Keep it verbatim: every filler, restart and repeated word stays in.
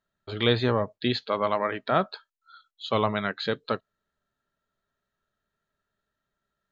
L'Església Baptista de la Veritat solament accepta